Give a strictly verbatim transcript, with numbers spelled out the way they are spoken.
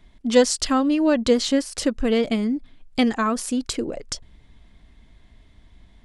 Just tell me what dishes to put it in, and I'll see to it.